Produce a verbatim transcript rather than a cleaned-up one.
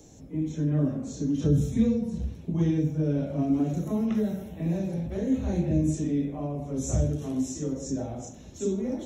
interneurons, which are filled with uh, uh, mitochondria and have a very high density of uh, cytochrome C oxidase. So we actually